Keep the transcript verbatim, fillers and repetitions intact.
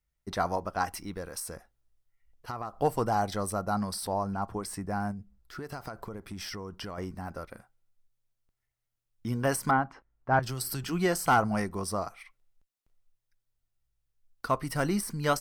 جواب قطعی برسه. توقف و درجا زدن و سوال نپرسیدن توی تفکر پیشرو جایی نداره. این قسمت در جستجوی سرمایه گذار. کاپیتالیسم یا